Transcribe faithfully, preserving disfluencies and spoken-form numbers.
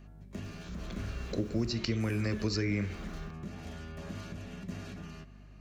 кукутики мыльные пузыри.